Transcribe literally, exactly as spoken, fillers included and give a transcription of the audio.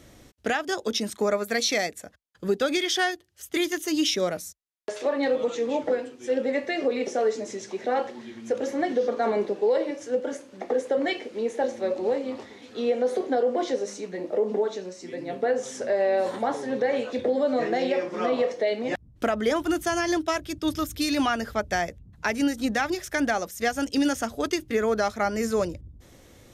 Правда, очень скоро возвращается. В итоге решают встретиться еще раз. Створення робочої групи цих дев'яти голів селищних сільських рад, це представник департаменту екології, це представник Міністерства екології. І наступне робоче засідання, робоче засідання без е, маси людей, які половину не є, не є в темі. Проблем в национальном парке Тусловские лиманы хватает. Один из недавних скандалов связан именно с охотой в природоохранной зоне.